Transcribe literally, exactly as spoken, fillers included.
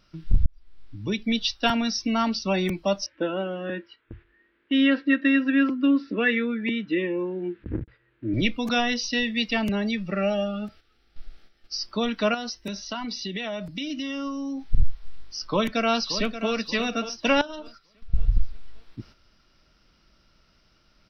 Быть мечтам и снам своим подстать. Если ты звезду свою видел, не пугайся, ведь она не враг. Сколько раз ты сам себя обидел, сколько раз все портил этот страх.